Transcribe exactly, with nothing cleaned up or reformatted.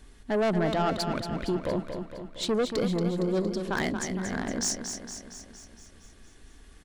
I love my dogs more than people. She looked at him with a little defiance in her eyes.